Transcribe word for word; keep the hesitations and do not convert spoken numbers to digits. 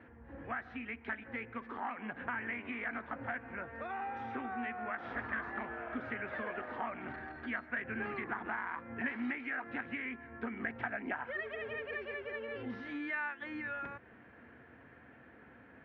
Voici les qualités que Kron a léguées à notre peuple. Souvenez-vous à chaque instant que c'est le sang de Kron qui a fait de nous des barbares, les meilleurs guerriers de Mekalania. J'y arrive.